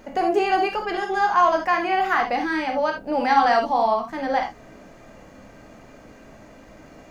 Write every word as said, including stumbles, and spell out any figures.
เต็มที่แล้วพี่ก็ไปเลือกเลือกเอาแล้วกันที่จะถ่ายไปให้อะเพราะว่าหนูไม่เอาแล้วพอแค่นั้นแหละ